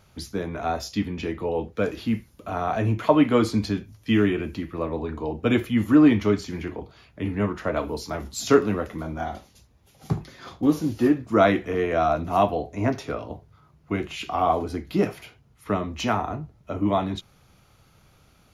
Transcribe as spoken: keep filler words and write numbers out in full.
than uh, Stephen Jay Gould, but he uh, and he probably goes into theory at a deeper level than Gould. But if you've really enjoyed Stephen Jay Gould and you've never tried out Wilson, I would certainly recommend that. Wilson did write a uh, novel, Anthill, which uh, was a gift from John, uh, who on Instagram